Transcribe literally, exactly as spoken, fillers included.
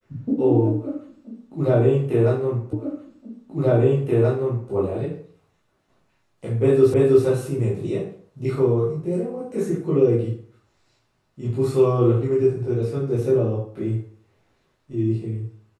o una veinte random, una veinte random polares, en vez de, en vez de usar simetría, dijo, integremos este círculo de aquí. Y puso los límites de integración de cero a dos pi. Y dije,